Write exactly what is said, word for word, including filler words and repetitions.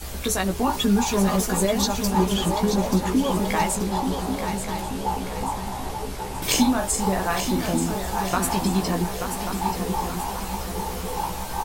Ob das eine bunte Mischung aus gesellschaftspolitischen Themen, Kultur und geistlichen Klimaziele erreichen können, was die Digitalisierung